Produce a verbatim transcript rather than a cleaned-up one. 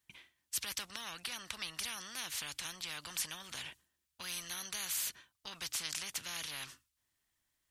sprätt upp magen på min granne för att han ljög om sin ålder. Och innan dess, och betydligt värre,